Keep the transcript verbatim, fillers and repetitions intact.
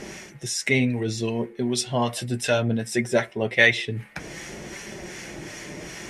The skiing resort, it was hard to determine its exact location.